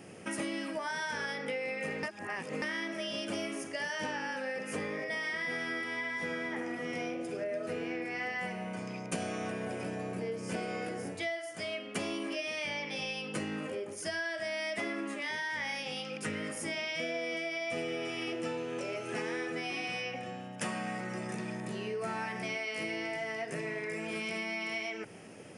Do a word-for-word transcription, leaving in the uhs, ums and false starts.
to wander, I finally discovered tonight where we're at. This is just the beginning, it's all that I'm trying to say. If I may, you are never